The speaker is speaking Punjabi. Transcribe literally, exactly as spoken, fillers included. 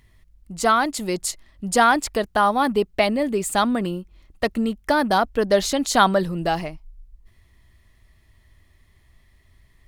ਜਾਂਚ ਵਿੱਚ ਜਾਂਚਕਰਤਾਵਾਂ ਦੇ ਪੈਨਲ ਦੇ ਸਾਹਮਣੇ ਤਕਨੀਕਾਂ ਦਾ ਪ੍ਰਦਰਸ਼ਨ ਸ਼ਾਮਲ ਹੁੰਦਾ ਹੈ।